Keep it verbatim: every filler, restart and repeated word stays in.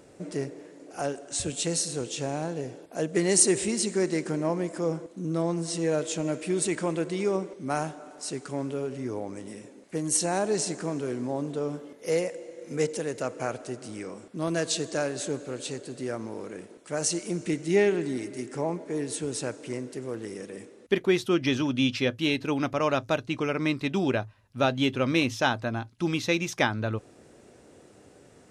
al successo sociale, al benessere fisico ed economico, non si ragiona più secondo Dio, ma secondo gli uomini. Pensare secondo il mondo è mettere da parte Dio, non accettare il suo progetto di amore, quasi impedirgli di compiere il suo sapiente volere. Per questo Gesù dice a Pietro una parola particolarmente dura: va dietro a me, Satana, tu mi sei di scandalo.